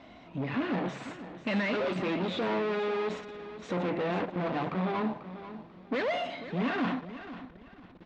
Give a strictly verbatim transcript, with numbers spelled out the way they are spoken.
Yes. And I did baby showers, stuff like that, no alcohol. Really? Yeah.